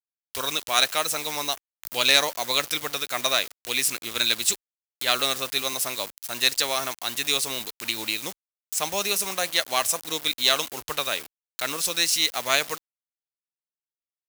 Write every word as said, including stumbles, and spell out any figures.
തുടർന്ന് പാലക്കാട് സംഘം വന്ന ബൊലേറോ അപകടത്തിൽപ്പെട്ടത് കണ്ടതായി പോലീസിന് വിവരം ലഭിച്ചു. ഇയാളുടെ നേതൃത്വത്തിൽ വന്ന സംഘം സഞ്ചരിച്ച വാഹനം അഞ്ച് ദിവസം മുമ്പ് പിടികൂടിയിരുന്നു. സംഭവ ദിവസമുണ്ടാക്കിയ വാട്സാപ്പ് ഗ്രൂപ്പിൽ ഇയാളും ഉൾപ്പെട്ടതായും കണ്ണൂർ സ്വദേശിയെ അപായപ്പെടുത്തി